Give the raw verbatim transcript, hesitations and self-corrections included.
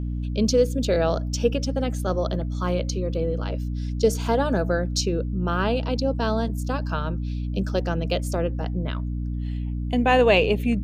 into this material, take it to the next level, and apply it to your daily life. Just head on over to my ideal balance dot com and click on the Get Started button now. And by the way, if you